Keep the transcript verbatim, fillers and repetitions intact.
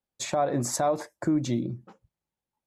shot in South Coogee.